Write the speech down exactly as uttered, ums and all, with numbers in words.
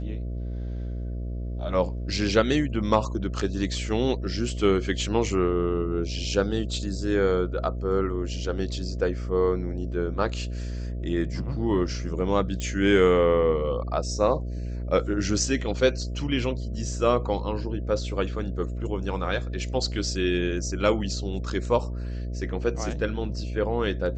Alors, j'ai jamais eu de marque de prédilection, juste euh, effectivement, je j'ai jamais utilisé euh, d'Apple ou j'ai jamais utilisé d'iPhone ou ni de Mac, et du Mhm. coup, euh, je suis vraiment habitué euh, à ça. Euh, je sais qu'en fait, tous les gens qui disent ça, quand un jour ils passent sur iPhone, ils peuvent plus revenir en arrière, et je pense que c'est c'est là où ils sont très forts, c'est qu'en fait, c'est Ouais. tellement différent et t'as